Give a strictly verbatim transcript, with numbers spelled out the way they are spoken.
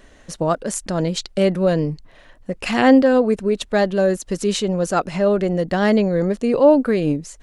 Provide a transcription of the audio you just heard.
What astonished Edwin. The candour with which Bradlaugh's position was upheld in the dining room of the Orgreaves,